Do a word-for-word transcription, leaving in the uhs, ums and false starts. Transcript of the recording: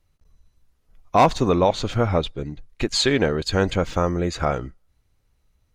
After the loss of her husband, Kitsuno returned to her family's home.